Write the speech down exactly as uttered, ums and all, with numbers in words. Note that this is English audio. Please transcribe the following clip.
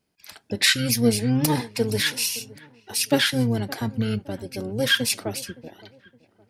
The cheese was mwah, delicious, especially when accompanied by the delicious crusty bread.